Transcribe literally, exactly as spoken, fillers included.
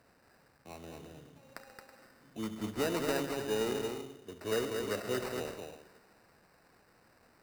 Amen. We begin again today the great rehearsal.